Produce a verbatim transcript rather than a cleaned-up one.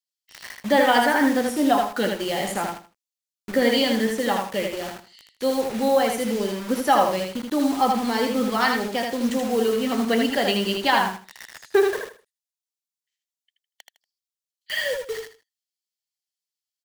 दरवाजा अंदर से लॉक कर दिया, ऐसा घर ही अंदर से लॉक कर दिया। तो वो ऐसे बोल गुस्सा हो गए कि तुम अब हमारी भगवान हो क्या, तुम जो बोलोगी हम वही करेंगे क्या।